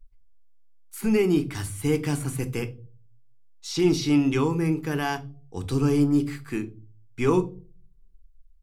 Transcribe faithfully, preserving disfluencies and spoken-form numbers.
常に活性化させて、心身両面から衰えにくく病